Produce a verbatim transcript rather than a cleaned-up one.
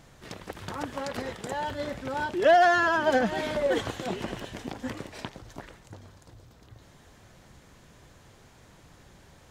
Antwort is ready, Flop. Yeah!